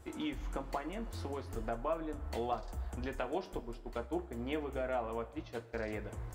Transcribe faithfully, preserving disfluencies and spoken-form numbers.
И в компонент свойства добавлен лак, для того, чтобы штукатурка не выгорала, в отличие от короеда.